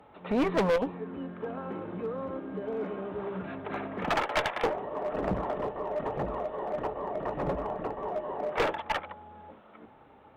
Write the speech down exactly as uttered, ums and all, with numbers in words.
Teasing me?